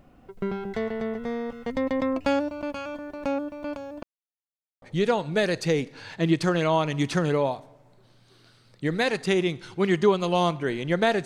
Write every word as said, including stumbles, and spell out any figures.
You don't meditate and you turn it on and you turn it off. You're meditating when you're doing the laundry, and you're meditating